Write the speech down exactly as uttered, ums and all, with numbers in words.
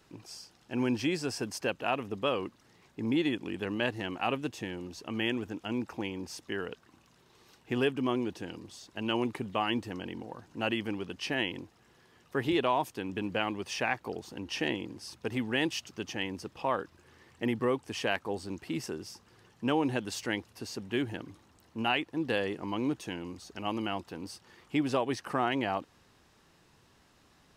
And when Jesus had stepped out of the boat, immediately there met him out of the tombs a man with an unclean spirit. He lived among the tombs, and no one could bind him anymore, not even with a chain, for he had often been bound with shackles and chains, but he wrenched the chains apart, and he broke the shackles in pieces. No one had the strength to subdue him. Night and day among the tombs and on the mountains, he was always crying out